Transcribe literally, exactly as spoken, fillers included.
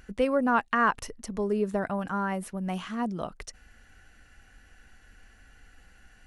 but they were not apt to believe their own eyes when they had looked.